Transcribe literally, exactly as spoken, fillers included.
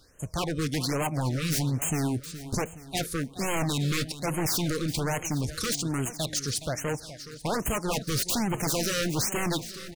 It probably gives you a lot more reason to put effort in and make every single interaction with customers extra special. I want to talk about this too because as I understand it,